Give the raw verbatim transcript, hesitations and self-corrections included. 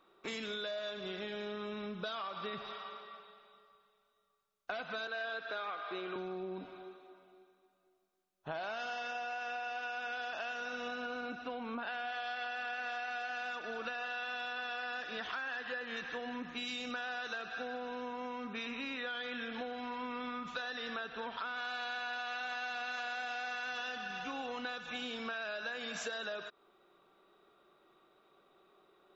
إلا من بعده أفلا تعقلون ها أنتم هؤلاء حاججتم فيما لكم به علم فلم تحاجون فيما ليس لكم